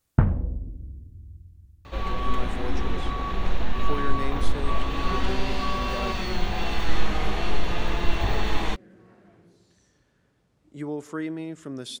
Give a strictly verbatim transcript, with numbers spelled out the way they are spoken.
My fortunes, for your name's sake. You will free me from the